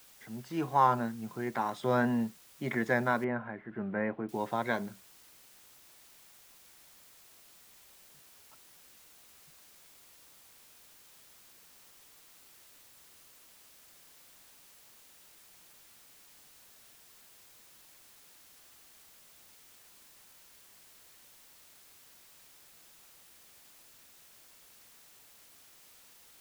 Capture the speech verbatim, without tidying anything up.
什么计划呢？你会打算一直在那边，还是准备回国发展呢？